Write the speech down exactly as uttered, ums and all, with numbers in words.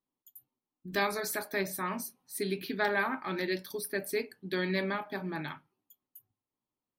Dans un certain sens, c'est l'équivalent en électrostatique d'un aimant permanent.